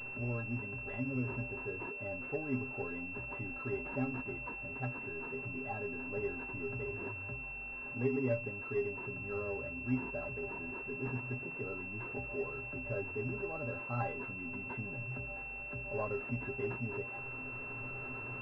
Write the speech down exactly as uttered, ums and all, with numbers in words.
or using granular synthesis and Foley recording to create soundscapes and textures that can be added as layers to your face. Lately I've been creating some Muro and Reef style bases that this is particularly useful for because they lose a lot of their highs when you detune them. A lot of future bass music